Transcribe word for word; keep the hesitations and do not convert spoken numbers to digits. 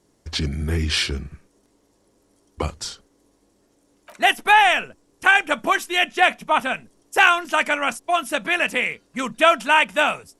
Imagination. But... Let's bail! Time to push the eject button! Sounds like a responsibility! You don't like those!